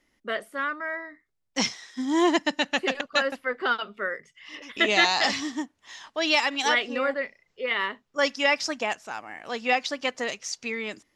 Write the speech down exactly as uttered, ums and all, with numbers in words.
but summer, too close for comfort. Yeah. Well, yeah, I mean, like northern, yeah. Like you actually get summer. Like you actually get to experience